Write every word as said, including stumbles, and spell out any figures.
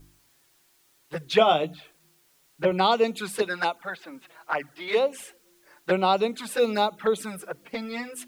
the judge. They're not interested in that person's ideas. They're not interested in that person's opinions